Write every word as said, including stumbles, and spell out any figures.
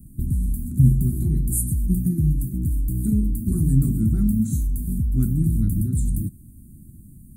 No, natomiast tu mamy nowy węż, ładnie to widać, że tu jest